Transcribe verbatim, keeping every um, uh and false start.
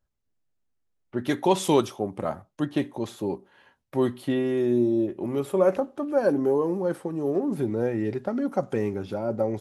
Porque coçou de comprar. Por que que coçou? Porque o meu celular tá, tá velho. O meu é um iPhone onze, né? E ele tá meio capenga já, dá uns